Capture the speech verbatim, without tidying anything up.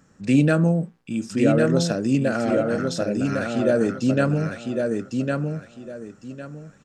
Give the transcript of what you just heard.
Dínamo y fui Dínamo, a verlos a Dínamo, a, a, a, a, a, a, a, a, a, a, a, a, a gira de Dínamo, a gira de Dínamo, gira de Dínamo.